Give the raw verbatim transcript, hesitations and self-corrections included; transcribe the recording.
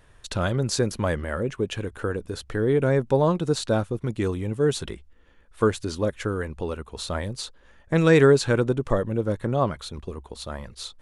time, and since my marriage, which had occurred at this period, I have belonged to the staff of McGill University, first as lecturer in political science, and later as head of the Department of Economics and Political Science.